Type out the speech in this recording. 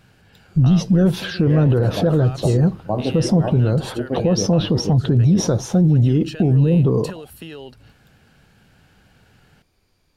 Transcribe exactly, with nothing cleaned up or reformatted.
dix-neuf chemin de la Ferlatière, soixante-neuf, trois cent soixante-dix à Saint-Didier, au Mont-d'Or.